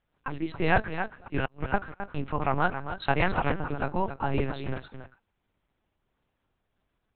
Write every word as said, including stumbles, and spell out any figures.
albisteak, iragunak, infogramak, sarean arraitatutako adierazpenak.